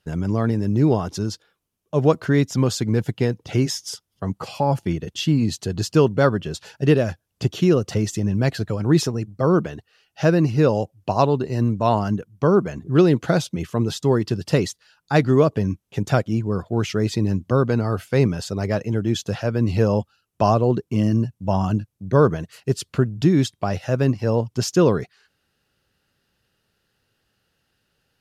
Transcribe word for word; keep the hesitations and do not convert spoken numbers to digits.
them and learning the nuances of what creates the most significant tastes, from coffee to cheese to distilled beverages. I did a tequila tasting in Mexico, and recently bourbon, Heaven Hill bottled in bond bourbon, really impressed me from the story to the taste. I grew up in Kentucky, where horse racing and bourbon are famous, and I got introduced to Heaven Hill bottled in bond bourbon. It's produced by Heaven Hill Distillery.